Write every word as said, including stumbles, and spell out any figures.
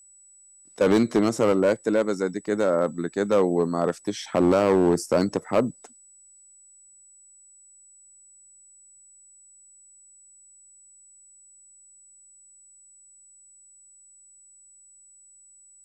طب انت مثلا لعبت لعبة زي دي كده قبل كده وما عرفتيش حلها واستعنت في حد؟